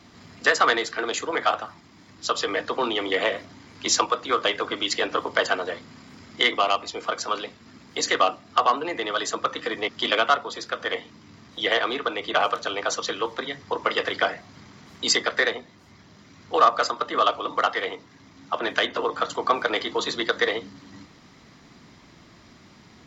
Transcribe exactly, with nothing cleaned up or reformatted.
जैसा मैंने इस खंड में शुरू में कहा था, सबसे महत्वपूर्ण नियम यह है कि संपत्ति और दायित्व के बीच के अंतर को पहचाना जाए। एक बार आप इसमें फर्क समझ लें, इसके बाद आप आमदनी देने वाली संपत्ति खरीदने की लगातार कोशिश करते रहें। यह अमीर बनने की राह पर चलने का सबसे लोकप्रिय और बढ़िया तरीका है। इसे करते रहें और आपका संपत्ति वाला कॉलम बढ़ाते रहें। अपने दायित्व और खर्च को कम करने की कोशिश भी करते रहें।